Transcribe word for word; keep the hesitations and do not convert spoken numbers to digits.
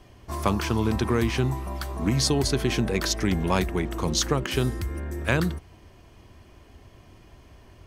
functional integration, resource-efficient extreme lightweight construction, and